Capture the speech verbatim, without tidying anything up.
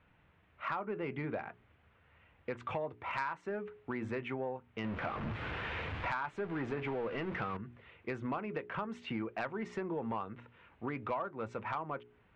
How do they do that? It's called passive residual income. Passive residual income is money that comes to you every single month, regardless of how much